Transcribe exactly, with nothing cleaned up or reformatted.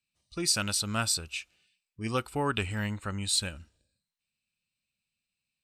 please send us a message. We look forward to hearing from you soon.